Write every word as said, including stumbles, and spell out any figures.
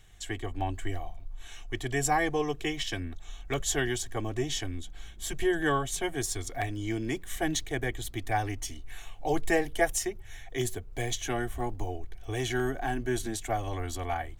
District of Montreal, with a desirable location, luxurious accommodations, superior services, and unique French Quebec hospitality. Hôtel Cartier is the best choice for both leisure and business travelers alike.